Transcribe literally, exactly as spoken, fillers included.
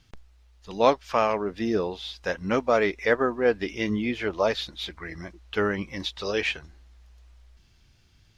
The log file reveals that nobody ever read the end-user license agreement during installation.